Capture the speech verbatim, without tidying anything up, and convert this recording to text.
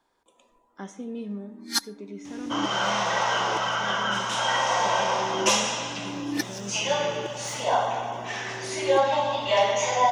Asimismo, se utilizaron